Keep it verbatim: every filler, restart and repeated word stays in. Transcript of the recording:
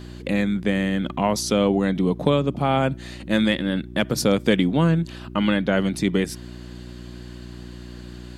And then also we're going to do a quote of the pod. And then in episode thirty-one, I'm going to dive into basic